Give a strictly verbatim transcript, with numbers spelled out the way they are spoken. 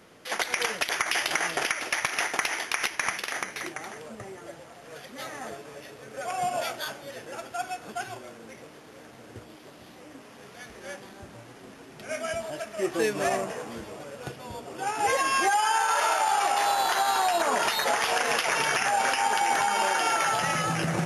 C'est bon.